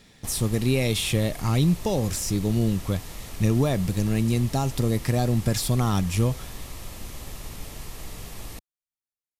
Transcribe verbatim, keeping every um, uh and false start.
che riesce a imporsi comunque nel web, che non è nient'altro che creare un personaggio